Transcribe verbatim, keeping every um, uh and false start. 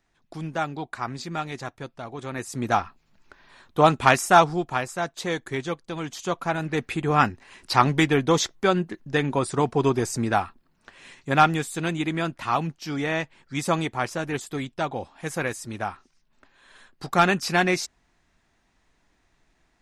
군 당국 감시망에 잡혔다고 전했습니다. 또한 발사 후 발사체 궤적 등을 추적하는 데 필요한 장비들도 식별된 것으로 보도됐습니다. 연합뉴스는 이르면 다음 주에 위성이 발사될 수도 있다고 해설했습니다. 북한은 지난해